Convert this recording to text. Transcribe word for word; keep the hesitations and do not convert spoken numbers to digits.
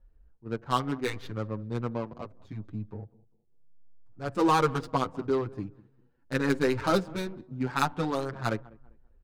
with a congregation of a minimum of two people. That's a lot of responsibility. And as a husband, you have to learn how to